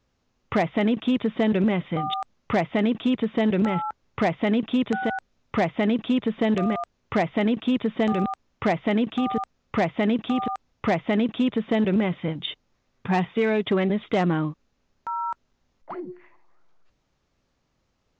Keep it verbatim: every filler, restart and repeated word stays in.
Press any key to send a message. Press any key to send a message. Press any key to send. Press any key to send a message. Press any key to send a. Press any key to. Press any key to. Press any key to send a message. Press zero to end this demo.